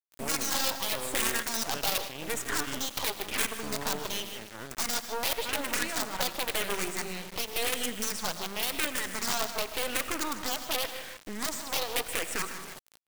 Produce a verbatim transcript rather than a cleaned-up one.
email on Saturday about this company called the Catalina Company, and if we're registering myself for whatever reason, they mail you these ones. And Amanda and I have been like, they look a little different. This is what it looks like. So